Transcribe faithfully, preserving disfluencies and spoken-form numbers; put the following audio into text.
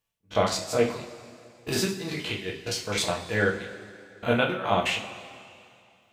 Doxycycline. This is indicated as first-line therapy. Another option